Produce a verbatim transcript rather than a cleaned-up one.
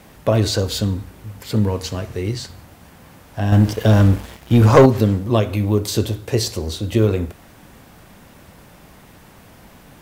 buy yourself some some rods like these, and um, you hold them like you would sort of pistols or dueling.